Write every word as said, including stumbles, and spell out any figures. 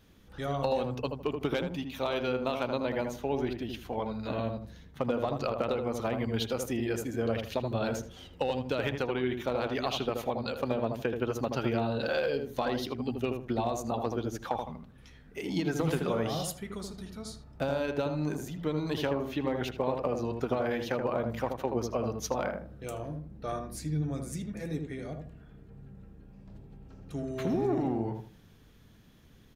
Ja, und, und, und brennt die Kreide nacheinander ganz vorsichtig von, äh, von der Wand ab. Er hat irgendwas reingemischt, dass die, dass die sehr leicht flammbar ist. Und dahinter, wo die Kreide halt die Asche davon äh, von der Wand fällt, wird das Material äh, weich und, und wirft Blasen auf, als würde es kochen. Ihr solltet euch... A S P kostet dich das? Äh, dann sieben, ich habe viermal gespart, also drei. Ich habe einen Kraftfokus, also zwei. Ja, dann zieh dir nochmal sieben L E P ab. Du... Puh.